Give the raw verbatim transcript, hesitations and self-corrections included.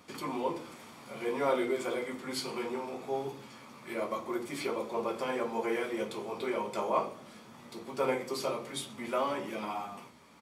tout le monde. Réunion à l'église, avec plus réunion moko, il y a un collectif, il y a un combattant, il y a Montréal, il y a Toronto, il y a Ottawa. Tout le monde a plus bilan, il y a